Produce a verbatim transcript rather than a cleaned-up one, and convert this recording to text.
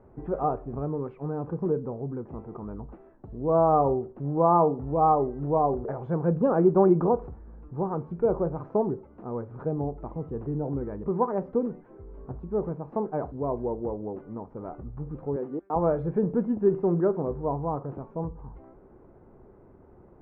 Ah, c'est vraiment moche. On a l'impression d'être dans Roblox un peu quand même. Waouh, waouh, waouh, waouh. Alors j'aimerais bien aller dans les grottes, voir un petit peu à quoi ça ressemble. Ah ouais, vraiment. Par contre, il y a d'énormes lags. On peut voir la stone, un petit peu à quoi ça ressemble. Alors, waouh, waouh, waouh, waouh. Non, ça va beaucoup trop laguer. Alors voilà, j'ai fait une petite sélection de blocs. On va pouvoir voir à quoi ça ressemble.